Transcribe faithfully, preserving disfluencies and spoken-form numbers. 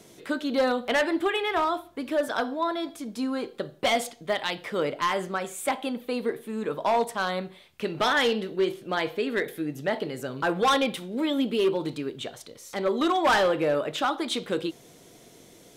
cookie dough, and I've been putting it off because I wanted to do it the best that I could as my second favorite food of all time, combined with my favorite foods mechanism. I wanted to really be able to do it justice. And a little while ago, a chocolate chip cookie